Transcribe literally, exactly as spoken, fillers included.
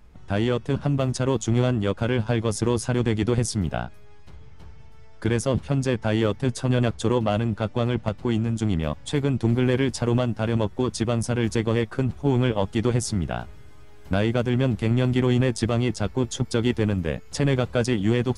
다이어트 한방차로 중요한 역할을 할 것으로 사료되기도 했습니다. 그래서 현재 다이어트 천연약초로 많은 각광을 받고 있는 중이며 최근 둥글레를 차로만 다려먹고 지방살을 제거해 큰 호응을 얻기도 했습니다. 나이가 들면 갱년기로 인해 지방이 자꾸 축적이 되는데 체내각까지 유해독